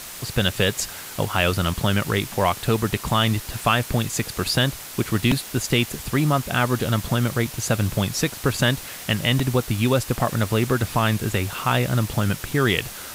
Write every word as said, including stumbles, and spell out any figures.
benefits. Ohio's unemployment rate for October declined to five point six percent, which reduced the state's three-month average unemployment rate to seven point six percent and ended what the U S Department of Labor defines as a high unemployment period.